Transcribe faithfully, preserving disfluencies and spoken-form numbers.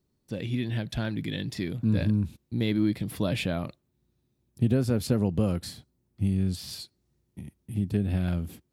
that he didn't have time to get into mm-hmm. that maybe we can flesh out. He does have several books. He is, he did have